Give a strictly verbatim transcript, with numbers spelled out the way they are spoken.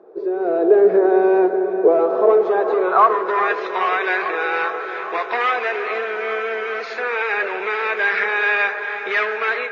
وأخرجت الأرض أثقالها وقال الإنسان ما لها يومئذ